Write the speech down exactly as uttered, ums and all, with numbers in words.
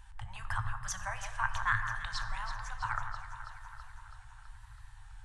The newcomer was a very fat man and as round as a barrel.